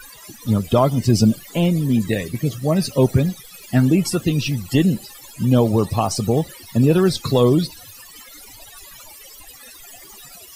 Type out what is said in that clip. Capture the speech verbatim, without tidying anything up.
you know, dogmatism any day, because one is open and leads to things you didn't know were possible, and the other is closed